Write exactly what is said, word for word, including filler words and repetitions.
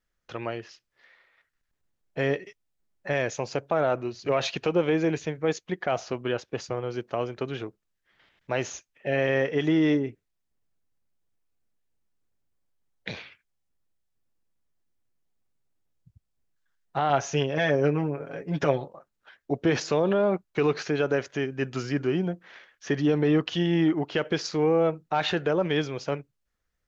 mas é, é, são separados. Eu acho que toda vez ele sempre vai explicar sobre as personas e tal em todo jogo. Mas é, ele. Ah, sim, é, eu não. Então, o persona, pelo que você já deve ter deduzido aí, né? Seria meio que o que a pessoa acha dela mesma, sabe?